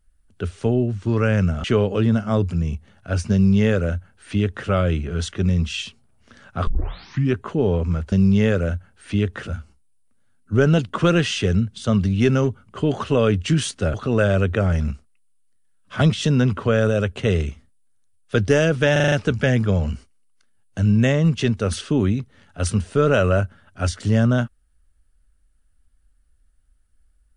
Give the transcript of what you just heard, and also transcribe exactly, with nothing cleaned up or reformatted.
De fo fwrena, sio olina Albany, as na niera fia crai ys gynninch. Ach fia cor met na niera fia cra. Renad querishin son the yino cochloi justa ochalera gain. Hangshin den quail er a kay. Vader ver the begon. En nen jint as fui as een furella as gliana